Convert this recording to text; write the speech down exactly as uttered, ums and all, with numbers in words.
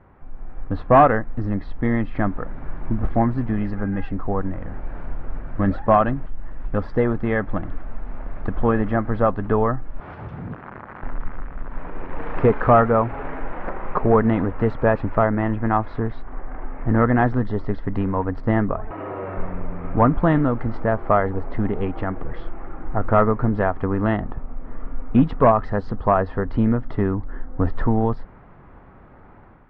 The spotter is an experienced jumper who performs the duties of a mission coordinator. When spotting, they'll stay with the airplane, deploy the jumpers out the door, kit cargo, coordinate with dispatch and fire management officers, and organize logistics for demob and standby. One plane load can staff fires with two to eight jumpers. Our cargo comes after we land. Each box has supplies for a team of two with tools